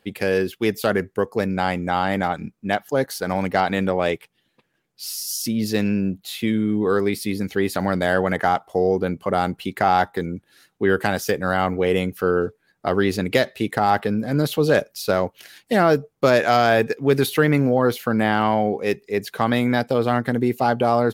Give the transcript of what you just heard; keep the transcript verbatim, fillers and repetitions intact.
because we had started Brooklyn Nine-Nine on Netflix and only gotten into like season two, early season three, somewhere in there when it got pulled and put on Peacock. And we were kind of sitting around waiting for a reason to get Peacock, and, and this was it. So, you know, but uh, with the streaming wars for now, it it's coming that those aren't going to be five dollars,